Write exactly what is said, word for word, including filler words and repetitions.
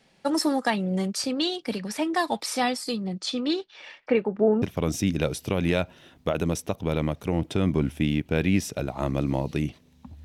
평소가 있는 취미, 그리고 생각 없이 할 수 있는 취미, 그리고 몸 الفرنسي إلى أستراليا بعدما استقبل ماكرون تيرنبول في باريس العام الماضي.